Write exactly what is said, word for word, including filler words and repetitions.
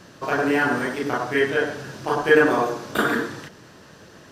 පටලයන් නොහැකි තත්ත්වයට පත් වෙන බව